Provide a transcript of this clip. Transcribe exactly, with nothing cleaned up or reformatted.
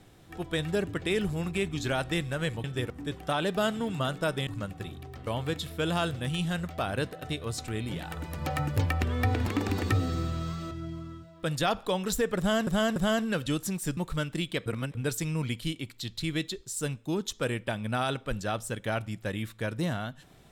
ਭੁਪਿੰਦਰ ਪਟੇਲ ਹੋਣਗੇ ਗੁਜਰਾਤ ਦੇ ਨਵੇਂ ਮੁੱਖ ਮੰਤਰੀ ਤੇ ਤਾਲਿਬਾਨ ਨੂੰ ਮਾਨਤਾ ਦੇਣ ਮੰਤਰੀ। ਰੌਮ ਵਿੱਚ ਫਿਲਹਾਲ ਨਹੀਂ ਹਨ ਭਾਰਤ ਅਤੇ ਆਸਟ੍ਰੇਲੀਆ। ਪੰਜਾਬ ਕਾਂਗਰਸ ਦੇ ਪ੍ਰਧਾਨ ਪ੍ਰਧਾਨ ਨਵਜੋਤ ਸਿੰਘ ਸਿੱਧੂ ਮੁੱਖ ਮੰਤਰੀ ਕੈਪਟਨ ਅਮਰਿੰਦਰ ਸਿੰਘ ਨੂੰ ਲਿਖੀ ਇੱਕ ਚਿੱਠੀ ਵਿੱਚ ਸੰਕੋਚ ਭਰੇ ਢੰਗ ਨਾਲ ਪੰਜਾਬ ਸਰਕਾਰ ਦੀ ਤਾਰੀਫ ਕਰਦਿਆਂ